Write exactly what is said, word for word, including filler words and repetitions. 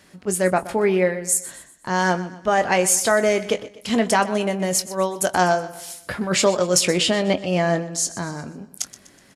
was there about four years. Um, but I started get, kind of dabbling in this world of commercial illustration and um,